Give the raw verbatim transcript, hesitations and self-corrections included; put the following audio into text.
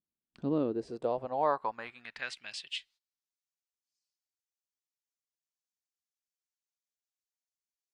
Hello, this is Dolphin Oracle making a test message.